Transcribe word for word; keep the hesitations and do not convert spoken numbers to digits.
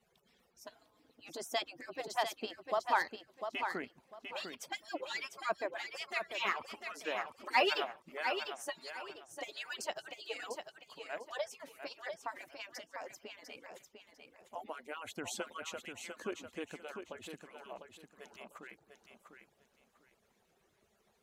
So you just said you grew up in Chesapeake. What part? What part? Hickory. Hickory. Well, I didn't grow up there, but I live there now. Right? Right? So then you went to O D U. What is your favorite part of Hampton Roads? Hampton Roads. Oh my gosh, there's so much. I mean, you couldn't pick a better place to go than Deep Creek.